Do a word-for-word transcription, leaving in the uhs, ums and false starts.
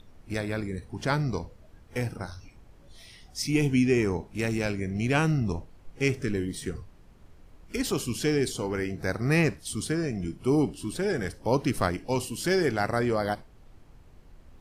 y hay alguien escuchando, es radio. Si es video y hay alguien mirando, es televisión. Eso sucede sobre internet, sucede en YouTube, sucede en Spotify o sucede en la radio